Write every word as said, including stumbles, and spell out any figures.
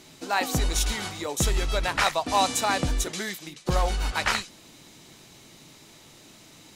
Life's in the studio, so you're gonna have a hard time to move me, bro. I eat